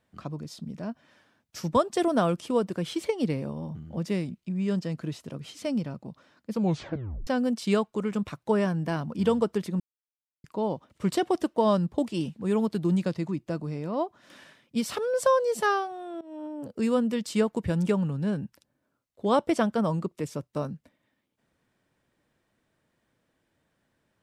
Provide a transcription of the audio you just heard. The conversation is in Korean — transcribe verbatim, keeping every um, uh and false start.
가보겠습니다. 두 번째로 나올 키워드가 희생이래요. 음. 어제 이 위원장이 그러시더라고요. 희생이라고. 그래서 뭐 장은 지역구를 좀 바꿔야 한다. 뭐 이런 음. 것들 지금 있고 불체포 특권 포기 뭐 이런 것도 논의가 되고 있다고 해요. 이 삼선 이상 의원들 지역구 변경론은 그 앞에 잠깐 언급됐었던